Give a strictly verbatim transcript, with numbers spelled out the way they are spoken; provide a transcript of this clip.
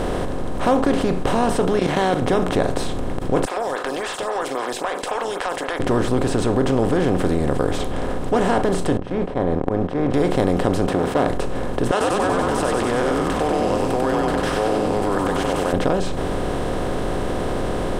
How could he possibly have jump jets? What's more, the new Star Wars movies might totally contradict George Lucas's original vision for the universe. What happens to G-canon when J J canon comes into effect? Does that square with this idea of total authorial control over a fictional franchise?